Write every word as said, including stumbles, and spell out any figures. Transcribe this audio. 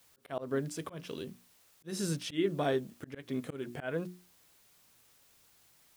calibrated sequentially. This is achieved by projecting coded patterns